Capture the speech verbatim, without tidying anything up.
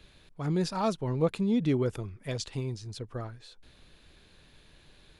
Why, Miss Osborne, what can you do with 'em? Asked Haynes in surprise.